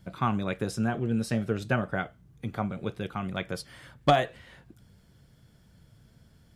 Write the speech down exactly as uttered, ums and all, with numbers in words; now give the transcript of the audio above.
economy like this, and that would have been the same if there was a Democrat incumbent with the economy like this. But